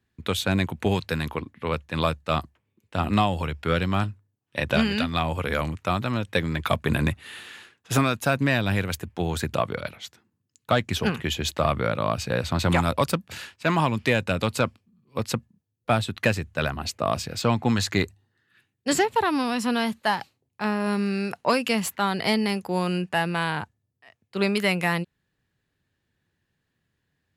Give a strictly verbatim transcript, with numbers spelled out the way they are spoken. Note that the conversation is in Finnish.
tuossa ennen kuin puhuttiin, niin kun ruvettiin laittaa tämä nauhuri pyörimään. Ei tämä mm-hmm. mitään nauhuria ole, mutta tämä on tämmöinen tekninen kapine. Niin sä sanoit, että sä et mielellä hirveästi puhu siitä avioerosta. Kaikki sut mm. kysyy sitä avioeroasiaa. Ja se on semmoinen, että sä, sen mä haluan tietää, että oot sä, oot sä päässyt käsittelemään sitä asiaa. Se on kumminkin... No sen verran mä voin sanoa, että äm, oikeastaan ennen kuin tämä tuli mitenkään